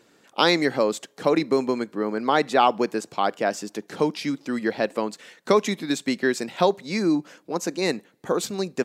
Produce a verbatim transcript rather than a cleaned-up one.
I am your host, Cody Boom Boom McBroom, and my job with this podcast is to coach you through your headphones, coach you through the speakers, and help you, once again, personally